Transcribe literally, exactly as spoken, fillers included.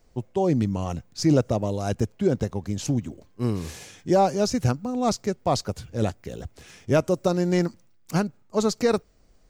toimimaan sillä tavalla, että työntekokin sujuu. Mm. Ja, ja sitten hän laski, että paskat eläkkeelle. Ja tota, niin, niin, hän osasi kertoa